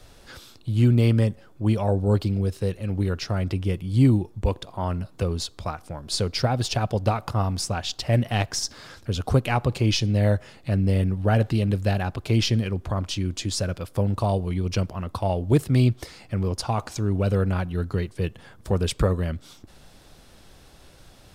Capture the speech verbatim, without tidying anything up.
You name it, we are working with it, and we are trying to get you booked on those platforms. So travis chappell dot com slash ten X. There's a quick application there, and then right at the end of that application, it'll prompt you to set up a phone call where you'll jump on a call with me, and we'll talk through whether or not you're a great fit for this program.